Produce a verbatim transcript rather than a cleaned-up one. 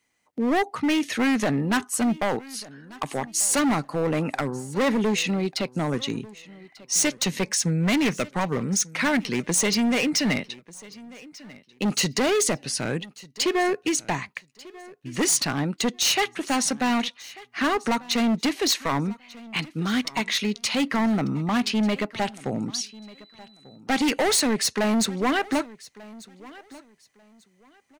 Walk me through the nuts and bolts of what some are calling a revolutionary technology, set to fix many of the problems currently besetting the Internet. In today's episode, Thibaut is back, this time to chat with us about how blockchain differs from and might actually take on the mighty mega platforms. But he also explains why blockchain